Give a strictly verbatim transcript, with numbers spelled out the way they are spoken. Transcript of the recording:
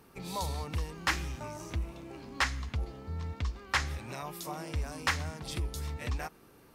morning easy, and I'll find you, and I